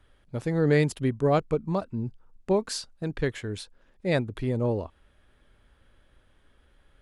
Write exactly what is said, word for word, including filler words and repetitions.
Nothing remains to be brought but mutton, books and pictures, and the pianola.